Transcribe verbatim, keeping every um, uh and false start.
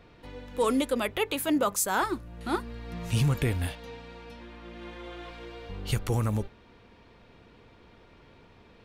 பொண்ணுக்கு மட்டும் டிஃபன் பாக்ஸா? நீ மட்டும் என்ன, எப்போ நம்ம